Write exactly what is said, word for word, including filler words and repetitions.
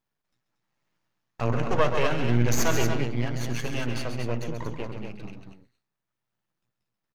Aurreko batean Librezale Wikipedian zuzenean esaldi batzuk kopiatu nituen.